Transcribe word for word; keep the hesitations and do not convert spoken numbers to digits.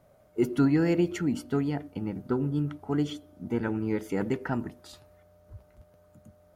Estudió Derecho e Historia en el Downing College de la Universidad de Cambridge.